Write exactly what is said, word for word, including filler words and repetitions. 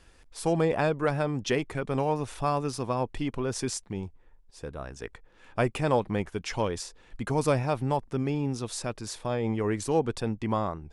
So may Abraham, Jacob, and all the fathers of our people assist me, said Isaac. I cannot make the choice, because I have not the means of satisfying your exorbitant demand.